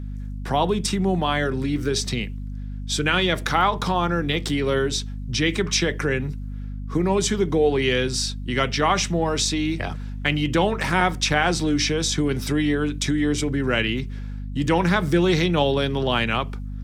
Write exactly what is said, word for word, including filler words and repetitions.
Probably Timo Meier leave this team. So now you have Kyle Connor, Nick Ehlers, Jacob Chychrun. Who knows who the goalie is? You got Josh Morrissey. Yeah. And you don't have Chaz Lucius, who in three years, two years will be ready. You don't have Ville Heinola in the lineup.